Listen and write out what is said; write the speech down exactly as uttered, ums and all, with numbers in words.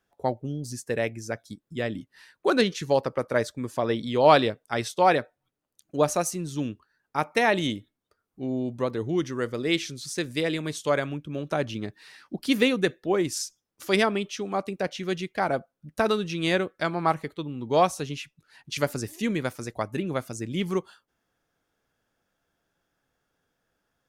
com alguns easter eggs aqui e ali. Quando a gente volta pra trás, como eu falei, e olha a história, o Assassin's um, até ali, o Brotherhood, o Revelations, você vê ali uma história muito montadinha. O que veio depois foi realmente uma tentativa de, cara, tá dando dinheiro, é uma marca que todo mundo gosta, a gente, a gente vai fazer filme, vai fazer quadrinho, vai fazer livro.